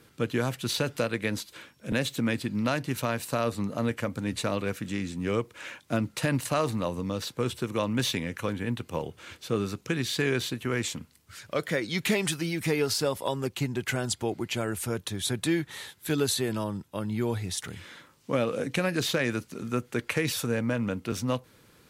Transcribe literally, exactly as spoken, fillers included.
But you have to set that against an estimated ninety-five thousand unaccompanied child refugees in Europe, and ten thousand of them are supposed to have gone missing, according to Interpol. So there's a pretty serious situation. OK, you came to the U K yourself on the Kindertransport, which I referred to. So do fill us in on, on your history. Well, uh, can I just say that, that the case for the amendment does not